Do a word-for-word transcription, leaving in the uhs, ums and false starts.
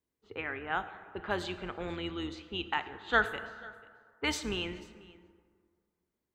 area because you can only lose heat at your surface. This means